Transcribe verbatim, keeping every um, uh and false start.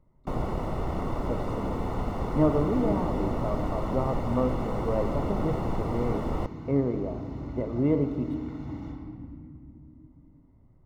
Now, the realities of, of God's mercy and grace, I think this is the very area that really keeps